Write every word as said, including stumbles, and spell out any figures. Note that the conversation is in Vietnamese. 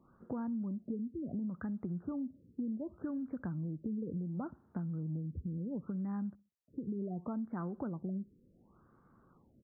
Quan muốn tiến thiện lên một căn tính chung, nhìn ghét chung cho cả người Tinh Lệ miền Bắc và người Mường Thế ở phương Nam. Chị đều là con cháu của Lạc Long.